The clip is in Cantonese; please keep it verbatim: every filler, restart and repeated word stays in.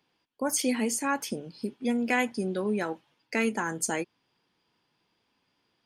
嗰次喺沙田協恩街見到有雞蛋仔